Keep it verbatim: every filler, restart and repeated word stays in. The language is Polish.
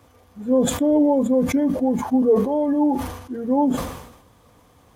Zastała zaciekłość huraganu i roz